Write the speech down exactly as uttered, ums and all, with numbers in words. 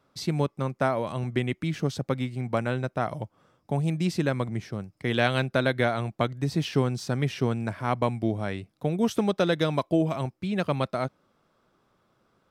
simot ng tao ang benepisyo sa pagiging banal na tao kung hindi sila magmisyon. Kailangan talaga ang pagdesisyon sa misyon na habang buhay. Kung gusto mo talagang makuha ang pinakamataas